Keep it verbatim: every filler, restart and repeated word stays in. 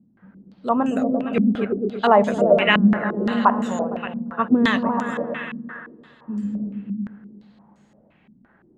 แล้วมันแบบหยุดคิดอะไรแบบนี้ไม่ได้มันบั่นทอนมากๆเลยค่ะอืม